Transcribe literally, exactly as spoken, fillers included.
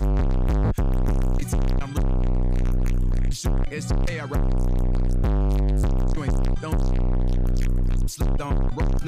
It's the day I rap. You ain't don't sleep on the road.